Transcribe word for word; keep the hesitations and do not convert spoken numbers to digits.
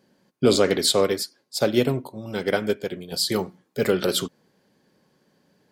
Los agresores salieron con una gran determinación, pero el resultado